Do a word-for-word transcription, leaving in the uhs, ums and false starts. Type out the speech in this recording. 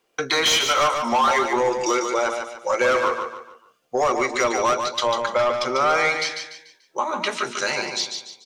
Edition of My World Live Laugh Whatever. Boy, we've got a lot to talk about tonight. A lot of different things.